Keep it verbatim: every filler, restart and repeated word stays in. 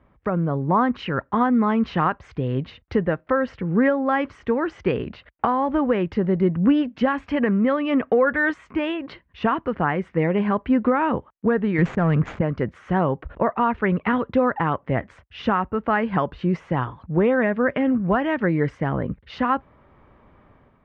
From the launch your online shop stage to the first real-life store stage, all the way to the did we just hit a million orders stage, Shopify's there to help you grow. Whether you're selling scented soap or offering outdoor outfits, Shopify helps you sell. Wherever and whatever you're selling, Shop